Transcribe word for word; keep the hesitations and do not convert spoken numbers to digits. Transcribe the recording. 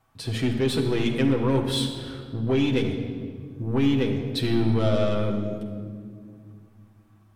So she was basically in the ropes, waiting, waiting to um,